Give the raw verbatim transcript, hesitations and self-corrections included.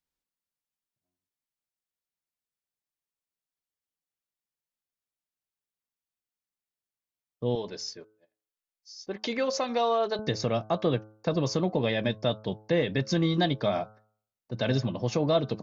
そうですよね。それ企業さん側だって、それは後で、例えばその子が辞めた後って別に何か、だってあれですもんね、保証があるとか